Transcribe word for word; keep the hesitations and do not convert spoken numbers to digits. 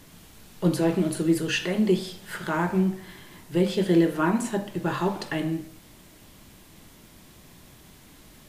und sollten uns sowieso ständig fragen, welche Relevanz hat überhaupt ein